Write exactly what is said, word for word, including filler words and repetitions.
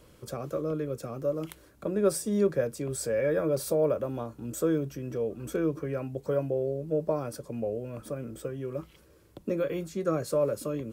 查得啦，呢、這個查得啦。咁呢個 C U 其實照寫，因為個 solid 啊嘛，唔需要轉做，唔需要佢有冇佢有冇 mobile 其實佢冇啊嘛，所以唔需要啦。呢、這個 A G 都係 solid，所以